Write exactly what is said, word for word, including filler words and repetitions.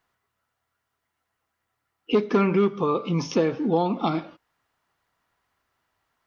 Hickenlooper himself won an